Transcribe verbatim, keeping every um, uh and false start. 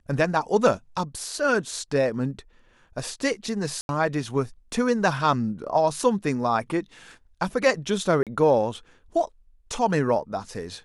And then that other absurd statement, a stitch in the side is worth two in the hand, or something like it. I forget just how it goes. What Tommy rot that is.